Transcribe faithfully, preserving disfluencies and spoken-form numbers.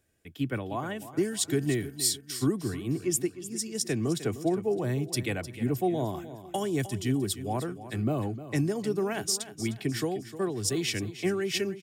To keep it alive, there's good news. TruGreen is the easiest and most affordable way to get a beautiful lawn. All you have to do is water and mow, and they'll do the rest. Weed control, fertilization, aeration,